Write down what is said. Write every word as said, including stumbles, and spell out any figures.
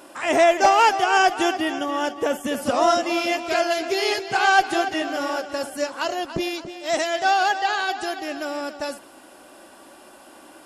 अहिड़ो ताज ॾिनो अथसि सोनी कलगी ताज ॾिनो अथसि अरबी अहिड़ो ताज ॾिनो अथसि